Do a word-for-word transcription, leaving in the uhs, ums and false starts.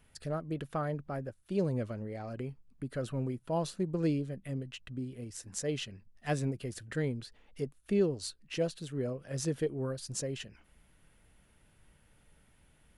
This cannot be defined by the feeling of unreality, because when we falsely believe an image to be a sensation, as in the case of dreams, it feels just as real as if it were a sensation.